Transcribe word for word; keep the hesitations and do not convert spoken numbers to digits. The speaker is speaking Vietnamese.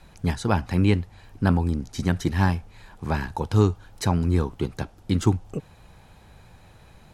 nhà xuất bản Thanh niên năm một nghìn chín trăm chín mươi hai và có thơ trong nhiều tuyển tập in chung.